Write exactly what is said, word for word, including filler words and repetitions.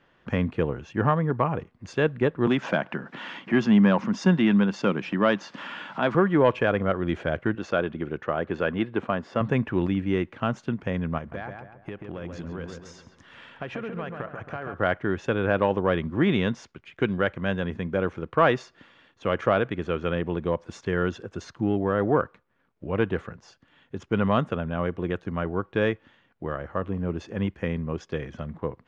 painkillers. You're harming your body. Instead, get Relief Factor. Here's an email from Cindy in Minnesota. She writes, I've heard you all chatting about Relief Factor. Decided to give it a try because I needed to find something to alleviate constant pain in my back, hip, legs, and wrists. I showed it to my chiropractor who said it had all the right ingredients, but she couldn't recommend anything better for the price. So I tried it because I was unable to go up the stairs at the school where I work. What a difference. It's been a month, and I'm now able to get through my workday where I hardly notice any pain most days, unquote.